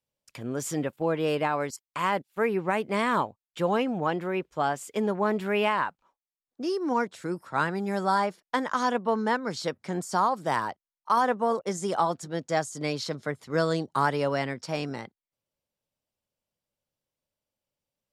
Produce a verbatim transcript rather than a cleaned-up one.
can listen to forty-eight hours ad-free right now. Join Wondery Plus in the Wondery app. Need more true crime in your life? An Audible membership can solve that. Audible is the ultimate destination for thrilling audio entertainment.